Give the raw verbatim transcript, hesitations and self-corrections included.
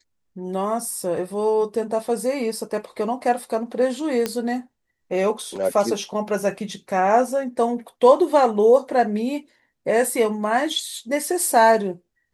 Nossa, eu vou tentar fazer isso, até porque eu não quero ficar no prejuízo, né? É eu que su- faço Aqui, as compras aqui de casa, então todo valor para mim é assim, é o mais necessário.